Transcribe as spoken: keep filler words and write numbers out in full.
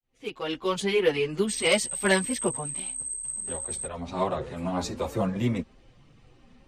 El consejero de Industria es Francisco Conde. Lo que esperamos ahora, que en una situación límite